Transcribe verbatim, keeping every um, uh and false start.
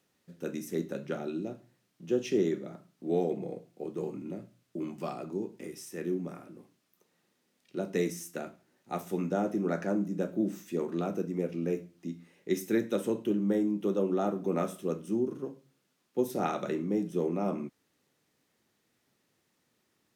di seta gialla, giaceva, uomo o donna, un vago essere umano. La testa, affondata in una candida cuffia orlata di merletti e stretta sotto il mento da un largo nastro azzurro, posava in mezzo a un ampio